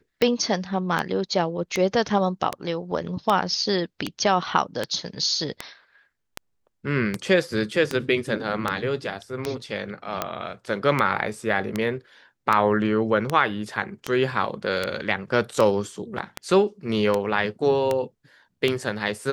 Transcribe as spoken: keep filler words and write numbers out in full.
槟城和马六甲，我觉得他们保留文化是比较好的城市。嗯，确实，确实，槟城和马六甲是目前呃整个马来西亚里面保留文化遗产最好的两个州属啦。So，你有来过槟城还是